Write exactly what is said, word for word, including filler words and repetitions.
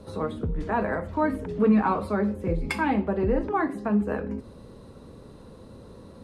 source would be better. Of course, when you outsource, it saves you time, but it is more expensive.